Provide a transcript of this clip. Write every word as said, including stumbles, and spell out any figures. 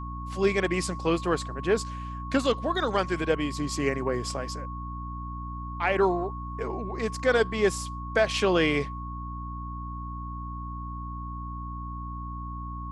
hopefully going to be some closed-door scrimmages. Because, look, we're going to run through the W C C any way you slice it. I'd, it's going to be especially